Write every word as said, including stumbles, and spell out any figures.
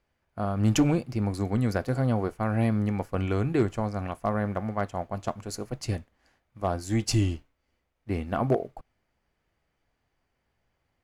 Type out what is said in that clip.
À, nhìn chung ấy, thì mặc dù có nhiều giả thuyết khác nhau về pha rem, nhưng mà phần lớn đều cho rằng là pha rem đóng một vai trò quan trọng cho sự phát triển và duy trì để não bộ